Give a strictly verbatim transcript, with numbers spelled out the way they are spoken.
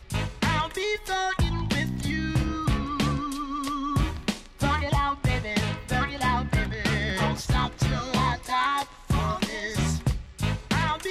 I'll be talking with you. Talk it out, baby. Talk it out, baby. Don't stop till I die for this.